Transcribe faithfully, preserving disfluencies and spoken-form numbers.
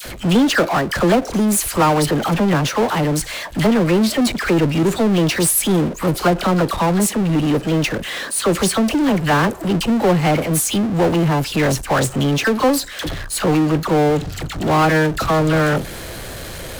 Nature art. Collect leaves, flowers, and other natural items, then arrange them to create a beautiful nature scene. Reflect on the calmness and beauty of nature. So for something like that, we can go ahead and see what we have here as far as nature goes. So we would go water, color,